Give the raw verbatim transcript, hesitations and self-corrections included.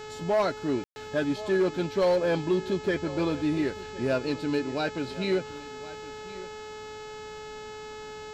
Smart Cruise. Have your stereo control and Bluetooth capability here. You have intermittent wipers here.